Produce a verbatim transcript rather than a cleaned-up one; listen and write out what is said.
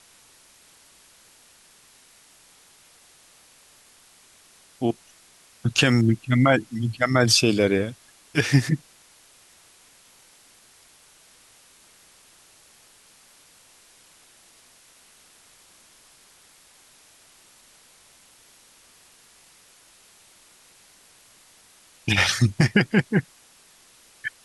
O mükemmel mükemmel mükemmel şeyler ya.